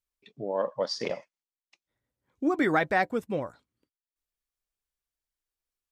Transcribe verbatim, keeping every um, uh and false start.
or, or sale. We'll be right back with more.